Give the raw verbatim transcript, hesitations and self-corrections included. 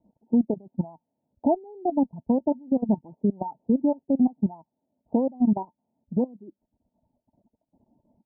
ついてですが、今年度のサポート事業の募集は終了していますが、相談は常時